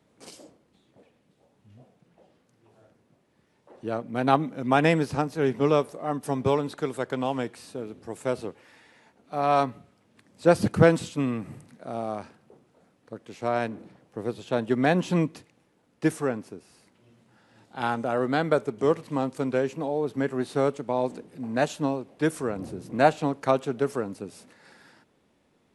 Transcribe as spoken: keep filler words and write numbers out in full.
Yeah, my name, my name is Hans-Erich Müller. I'm from Berlin School of Economics as a professor. Uh, just a question, uh, Doctor Schein, Professor Schein. You mentioned differences. And I remember the Bertelsmann Foundation always made research about national differences, national cultural differences.